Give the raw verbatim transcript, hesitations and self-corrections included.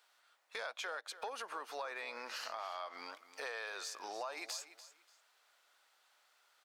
Yeah, sure. Exposure-proof lighting um, is light